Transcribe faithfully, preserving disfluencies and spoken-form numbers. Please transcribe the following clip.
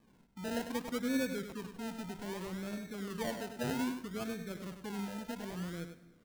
delle procedure dei circuiti di collegamento mediante quali si realizza il trasferimento della moneta.